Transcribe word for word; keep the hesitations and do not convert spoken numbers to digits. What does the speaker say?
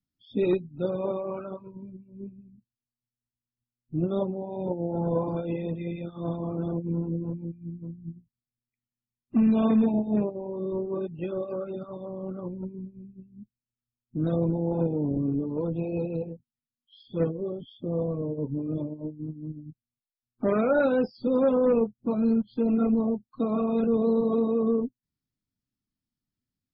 सिद्धोणम् नमो आयर्याणम् नमो वज्रायाणम् नमो लोजे सर्वसाहुणम् असो पंच नमोकारो